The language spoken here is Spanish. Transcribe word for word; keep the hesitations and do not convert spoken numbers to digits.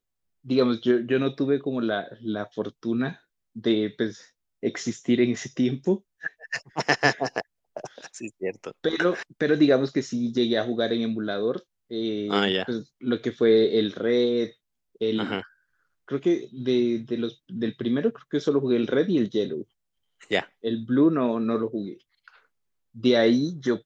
digamos, yo, yo no tuve como la, la fortuna de, pues, existir en ese tiempo, Sí, cierto. pero, pero digamos que sí llegué a jugar en emulador, Ah, eh, ya. pues, lo que fue el Red, el, Ajá, creo que de, de los, del primero creo que solo jugué el Red y el Yellow, ya. el Blue no, no lo jugué. De ahí yo